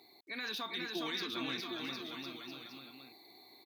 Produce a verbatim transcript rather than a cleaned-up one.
ก็น่าจะชอบกินปูที่สุดแล้วมึง